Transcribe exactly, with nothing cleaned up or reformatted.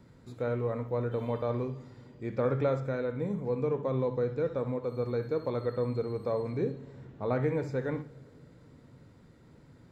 కాయలు అనుకోవాలి టమోటాలు ఈ థర్డ్ క్లాస్ కాయలన్నీ వంద రూపాయల లోపు అయితే టమోటా ధరలు అయితే పలకటం జరుగుతూ ఉంది. అలాగే ఇంకా సెకండ్